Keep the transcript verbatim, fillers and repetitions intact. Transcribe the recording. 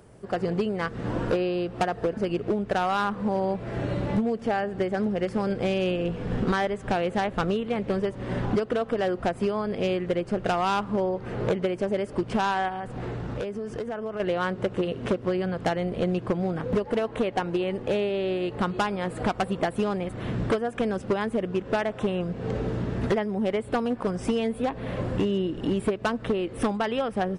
Educación digna eh, para poder seguir un trabajo. Muchas de esas mujeres son eh, madres cabeza de familia, entonces yo creo que la educación, el derecho al trabajo, el derecho a ser escuchadas, eso es, es algo relevante que, que he podido notar en, en mi comuna. Yo creo que también eh, campañas, capacitaciones, cosas que nos puedan servir para que las mujeres tomen conciencia y, y sepan que son valiosas.